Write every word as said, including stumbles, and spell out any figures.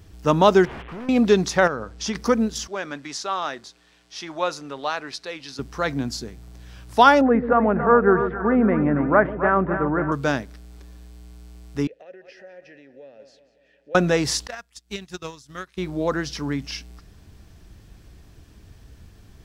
The mother screamed in terror. She couldn't swim, and besides, she was in the latter stages of pregnancy. Finally, someone heard her screaming and rushed down to the riverbank. The utter tragedy was, when they stepped into those murky waters to reach